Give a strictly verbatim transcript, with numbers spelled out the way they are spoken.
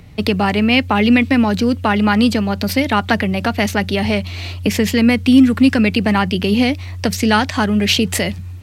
के बारे में पार्लियामेंट में मौजूद पार्लिमानी जमातों से राब्ता करने का फैसला किया है। इस सिलसिले में तीन रुकनी कमेटी बना दी गई है। तफसीलात हारून रशीद से।